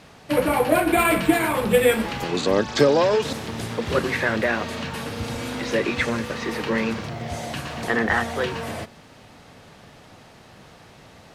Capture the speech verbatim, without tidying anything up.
Without one guy challenging him. Those aren't pillows. But what we found out is that each one of us is a brain and an athlete